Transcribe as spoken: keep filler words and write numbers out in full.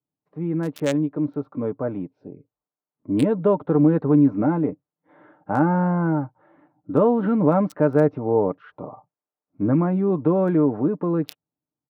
Ты начальником сыскной полиции. Нет, доктор, мы этого не знали. А, должен вам сказать вот что. На мою долю выпало